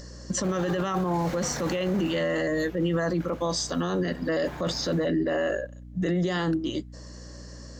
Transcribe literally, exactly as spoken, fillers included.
Insomma, vedevamo questo Candy che veniva riproposto, no? Nel corso del, degli anni.